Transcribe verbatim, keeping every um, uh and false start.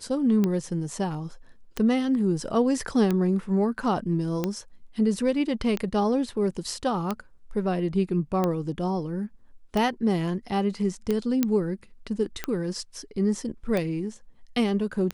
So numerous in the South, the man who is always clamoring for more cotton mills and is ready to take a dollar's worth of stock, provided he can borrow the dollar, that man added his deadly work to the tourist's innocent praise, and Okochee